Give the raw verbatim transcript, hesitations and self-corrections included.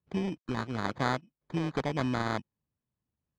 ที่หลากหลายครับที่จะได้นำมา